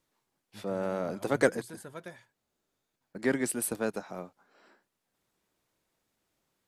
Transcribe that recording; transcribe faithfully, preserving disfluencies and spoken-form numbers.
انت فانت هو فاكر. جرجس لسه فاتح؟ جرجس لسه فاتح اه.